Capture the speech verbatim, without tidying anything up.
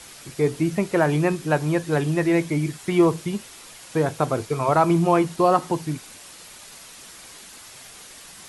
que dicen que la línea, la línea, la línea tiene que ir sí o sí, se desapareció. Ahora mismo hay todas las posibilidades.